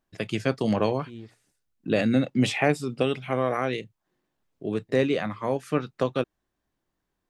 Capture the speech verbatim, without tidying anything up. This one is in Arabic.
تكييفات ومراوح، تكييف. لان انا مش حاسس بدرجة الحرارة العالية، وبالتالي انا هوفر الطاقة